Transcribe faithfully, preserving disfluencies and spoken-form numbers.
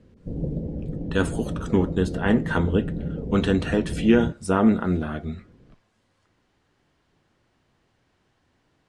Der Fruchtknoten ist einkammerig und enthält vier Samenanlagen.